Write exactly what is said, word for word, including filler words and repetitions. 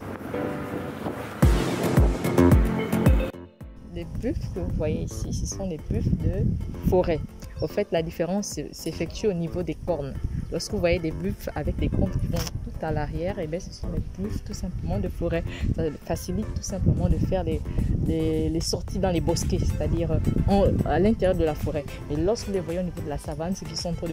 Les buffles que vous voyez ici, ce sont les buffles de forêt. Au fait, la différence s'effectue au niveau des cornes. Lorsque vous voyez des buffles avec des cornes qui vont tout à l'arrière, et bien ce sont les buffles tout simplement de forêt. Ça facilite tout simplement de faire les, les, les sorties dans les bosquets, c'est-à-dire à l'intérieur de la forêt. Et lorsque vous les voyez au niveau de la savane, c'est qu'ils sont en train de